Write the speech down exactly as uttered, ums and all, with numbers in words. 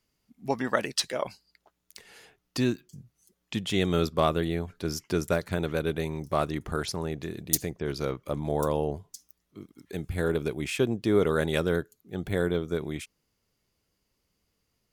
we'll be ready to go. Do do G M Os bother you? Does does that kind of editing bother you personally? Do, do you think there's a, a moral imperative that we shouldn't do it, or any other imperative that we should?